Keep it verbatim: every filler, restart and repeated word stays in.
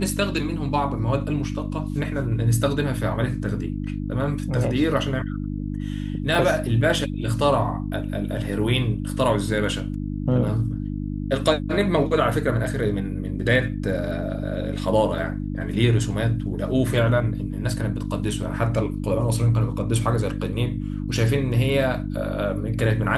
نستخدم منهم بعض المواد المشتقه ان احنا نستخدمها في عمليه التخدير، تمام، في التخدير ماشي. عشان نعمل. انما بس بقى الباشا اللي اخترع ال- ال- الهيروين اخترعه ازاي يا باشا؟ مم. تمام. القنيب موجود على فكره من اخر من من بدايه آه، الحضاره، يعني يعني ليه رسومات ولقوه فعلا ان الناس كانت بتقدسه، يعني حتى القدماء المصريين كانوا بيقدسوا حاجه زي القنيب، وشايفين ان هي آه، كانت من